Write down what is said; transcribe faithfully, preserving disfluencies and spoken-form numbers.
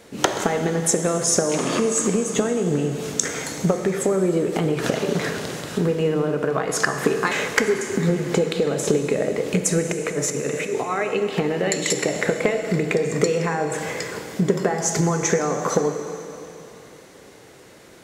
five minutes ago, so he's, he's joining me. But before we do anything, we need a little bit of iced coffee, because it's ridiculously good. It's ridiculously good. If you are in Canada, you should get Cook It, because they have the best Montreal cold